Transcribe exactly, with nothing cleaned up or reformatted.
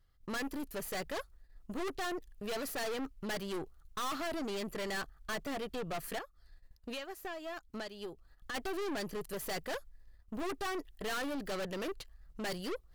మంత్రిత్వ శాఖ, భూటాన్ వ్యవసాయం మరియు ఆహార నియంత్రణ అథారిటీ బఫ్రా, వ్యవసాయ మరియు అటవీ మంత్రిత్వ శాఖ, భూటాన్ రాయల్ గవర్నమెంట్ మరియు